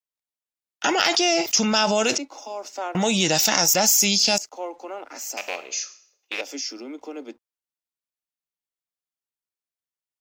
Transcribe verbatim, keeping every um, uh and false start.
اما اگه تو موارد کارفرما یه دفعه از دست یکی از کارکنان عصبانی شد، یه دفعه شروع میکنه به